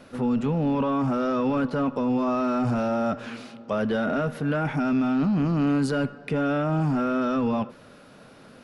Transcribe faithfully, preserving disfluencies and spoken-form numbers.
فجورها وتقواها قد أفلح من زكاها